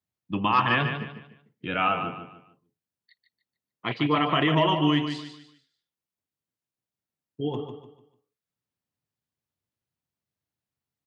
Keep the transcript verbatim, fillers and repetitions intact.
Do mar, né? Irado. Aqui em Guarapari rola muito. Porra.